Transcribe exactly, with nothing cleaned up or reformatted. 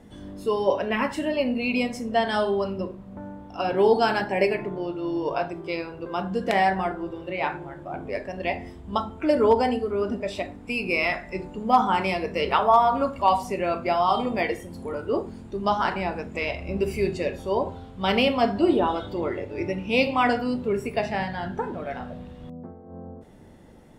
So natural ಇಂಗ್ರೀಡಿಯೆಂಟ್ಸಿಂದ ನಾವು ಒಂದು ರೋಗನ ತಡೆಗಟ್ಟಬಹುದು, ಅದಕ್ಕೆ ಒಂದು ಮದ್ದು ತಯಾರು ಮಾಡ್ಬೋದು ಅಂದರೆ ಯಾಕೆ ಮಾಡಬಾರ್ದು? ಯಾಕಂದರೆ ಮಕ್ಕಳ ರೋಗ ನಿರೋಧಕ ಶಕ್ತಿಗೆ ಇದು ತುಂಬ ಹಾನಿ ಆಗುತ್ತೆ. ಯಾವಾಗಲೂ ಕಾಫ್ ಸಿರಪ್, ಯಾವಾಗಲೂ ಮೆಡಿಸಿನ್ಸ್ ಕೊಡೋದು ತುಂಬ ಹಾನಿ ಆಗುತ್ತೆ ಇನ್ ದ ಫ್ಯೂಚರ್. ಸೊ ಮನೆ ಮದ್ದು ಯಾವತ್ತೂ ಒಳ್ಳೆಯದು. ಇದನ್ನು ಹೇಗೆ ಮಾಡೋದು ತುಳಸಿ ಕಷಾಯನ ಅಂತ ನೋಡೋಣ.